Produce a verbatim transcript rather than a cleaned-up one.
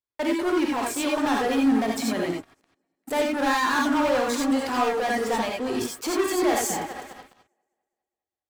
फोरनि फारसे अनागारि मोन्दांथि मोनो जायफोरा आबहावायाव सोमजिथाव गाज्रि जानायखौ इसेबो जिंगासिया